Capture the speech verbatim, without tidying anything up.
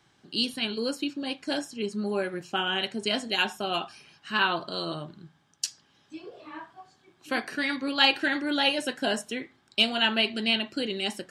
East Saint Louis people make custard is more refined. Because yesterday I saw how um, do we have custard? For creme brulee, creme brulee is a custard. And when I make banana pudding, that's a